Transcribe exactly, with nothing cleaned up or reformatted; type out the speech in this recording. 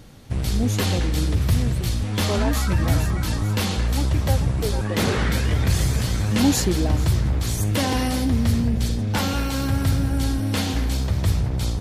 Musikari buruz, jolasetan, musikak egiten, musila.